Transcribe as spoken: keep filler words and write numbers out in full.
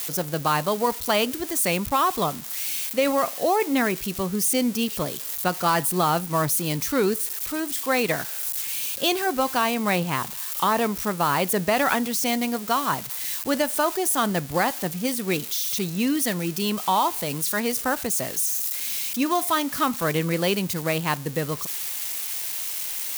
of the Bible were plagued with the same problem. They were ordinary people who sinned deeply, but God's love, mercy, and truth proved greater. In her book, I Am Rahab, Autumn provides a better understanding of God, with a focus on the breadth of His reach to use and redeem all things for His purposes. You will find comfort in relating to Rahab the biblical